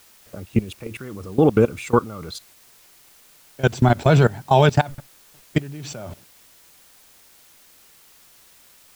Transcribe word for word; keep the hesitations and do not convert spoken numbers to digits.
uh, Q News Patriot with a little bit of short notice. It's my pleasure. Always happy to do so.